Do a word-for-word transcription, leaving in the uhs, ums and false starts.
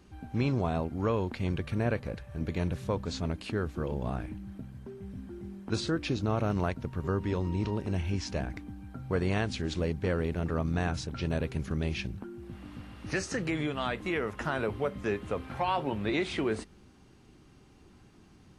Meanwhile, Rowe came to Connecticut and began to focus on a cure for O I. The search is not unlike the proverbial needle in a haystack, where the answers lay buried under a mass of genetic information. Just to give you an idea of kind of what the, the problem, the issue is,